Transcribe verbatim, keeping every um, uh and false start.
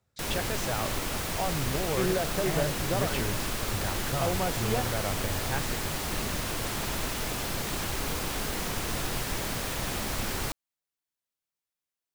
Check us out on lord and richards dot com to learn about our fantastic